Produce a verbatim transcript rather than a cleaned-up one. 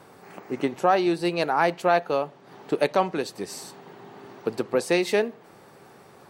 You can try using an eye tracker to accomplish this. With the precision,